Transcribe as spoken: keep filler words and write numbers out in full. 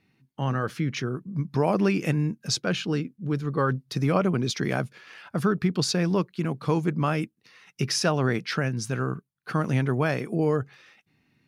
on our future broadly, and especially with regard to the auto industry. I've I've heard people say, look, you know, COVID might accelerate trends that are currently underway, or